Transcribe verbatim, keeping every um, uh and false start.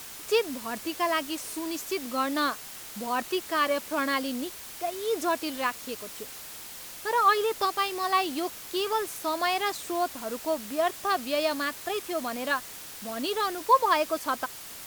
उचित भर्तीका लागि सुनिश्चित गर्न भर्ती कार्यप्रणाली निकै जटिल राखिएको थियो, तर अहिले तपाईँ मलाई यो केवल समय र स्रोतहरूको व्यर्थ व्यय मात्रै थियो भनेर भनिरहनु पो भएको छ त।